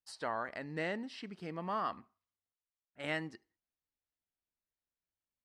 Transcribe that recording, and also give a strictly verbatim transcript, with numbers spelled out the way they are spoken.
star, and then she became a mom. And